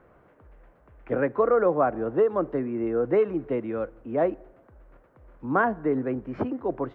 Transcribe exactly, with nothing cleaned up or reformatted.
que recorro los barrios de Montevideo, del interior, y hay más del veinticinco por ciento